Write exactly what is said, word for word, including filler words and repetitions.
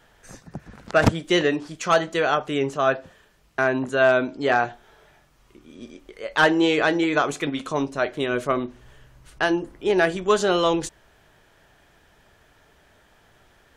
but he didn't. He tried to do it out the inside, and um, yeah, I knew I knew that was going to be contact, you know, from, and you know he wasn't along.